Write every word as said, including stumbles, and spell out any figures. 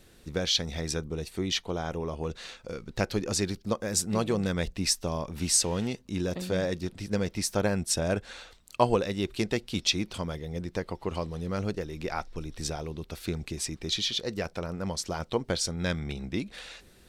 egy versenyhelyzetből, egy főiskoláról, ahol, tehát hogy azért ez nagyon nem egy tiszta viszony, illetve egy, nem egy tiszta rendszer, ahol egyébként egy kicsit, ha megengeditek, akkor hadd mondjam el, hogy eléggé átpolitizálódott a filmkészítés is, és egyáltalán nem azt látom, persze nem mindig,